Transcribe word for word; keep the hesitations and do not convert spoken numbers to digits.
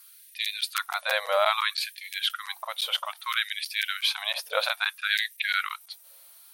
Teaduste Akadeemia Ajaloo Instituudis, kui mind kutsus Kultuuriministeeriumisse ministri asetäitja Jürgen Jõervot.